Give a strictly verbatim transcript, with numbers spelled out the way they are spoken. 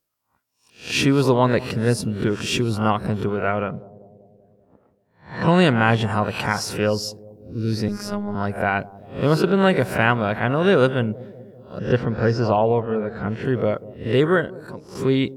She was the one that convinced him to do it because she was not going to do it without him. I can only imagine how the cast feels losing someone like that. It must have been like a family. Like, I know they live in different places all over the country, but they were complete